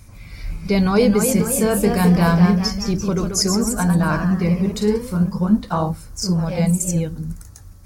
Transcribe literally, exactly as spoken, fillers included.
Der neue Besitzer begann damit, die Produktionsanlagen der Hütte von Grund auf zu modernisieren.